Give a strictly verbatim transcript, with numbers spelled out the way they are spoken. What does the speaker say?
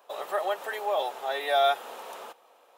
It went pretty well. I uh,